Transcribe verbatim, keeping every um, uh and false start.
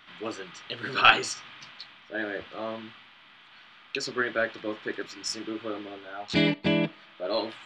wasn't improvised. So anyway, um, guess I'll bring it back to both pickups and sing Pokemon now. But I'll